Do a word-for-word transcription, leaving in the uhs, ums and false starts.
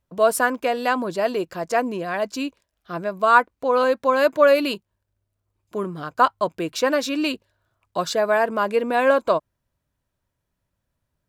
बॉसान केल्ल्या म्हज्या लेखाच्या नियाळाची हांवें वाट पळय पळय पळयली, पूण म्हाका अपेक्षा नाशिल्ली अशा वेळार मागीर मेळ्ळो तो.